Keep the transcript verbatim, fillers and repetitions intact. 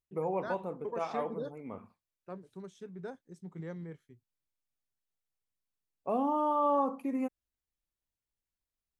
يبقى هو لا، البطل توماس بتاع شيلبي ده اوبنهايمر. تم- توماس شيلبي ده اسمه كيليان ميرفي. اه كيليان